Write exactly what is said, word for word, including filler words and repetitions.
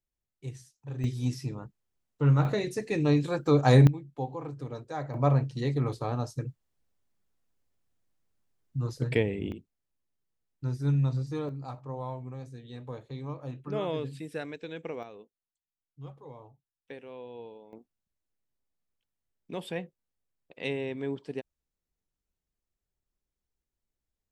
Es riquísima. Pero más que dice que no hay restau- hay muy pocos restaurantes acá en Barranquilla que lo saben hacer. No sé. Ok. No sé, no sé si has probado alguno que esté bien, porque es que hay, uno- hay el problema que No, tiene. sinceramente no he probado, No has probado. pero no sé. Eh, me gustaría